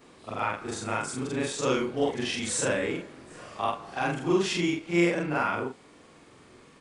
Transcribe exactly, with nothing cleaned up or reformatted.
about this announcement, and if so, what does she say? Uh, and will she, here and now,